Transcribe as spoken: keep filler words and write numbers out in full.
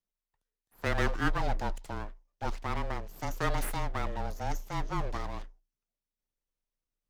سلام آقای دکتر، دختر من سه سالشه و موضوع سوم داره.